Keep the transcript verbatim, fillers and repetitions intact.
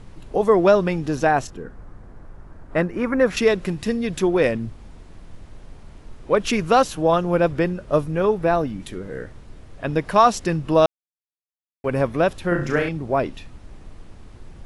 overwhelming disaster. And even if she had continued to win, what she thus won would have been of no value to her, and the cost in blood would have left her drained white.